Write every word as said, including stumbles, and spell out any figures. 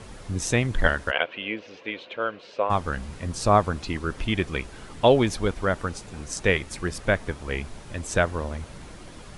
In the same paragraph, he uses these terms sovereign and sovereignty repeatedly, always with reference to the states, respectively and severally.